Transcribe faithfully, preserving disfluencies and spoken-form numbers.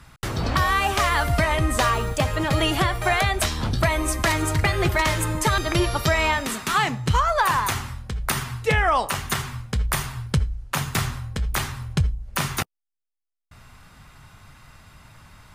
I have friends, I definitely have friends. Friends, friends, friendly friends. Time to meet my friends. I'm Paula. Daryl.